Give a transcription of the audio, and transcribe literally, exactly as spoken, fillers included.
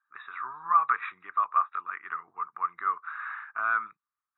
this is rubbish and give up after like, you know, one, one go. Um,